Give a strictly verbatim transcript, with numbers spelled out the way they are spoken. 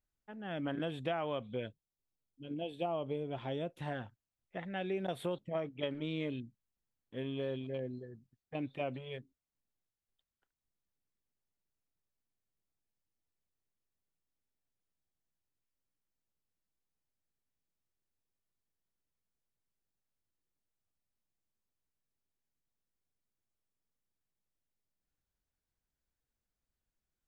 انا ملناش دعوه ب ملناش دعوه ب- بحياتها. احنا لينا صوتها الجميل اللي اللي بتستمتع بيه.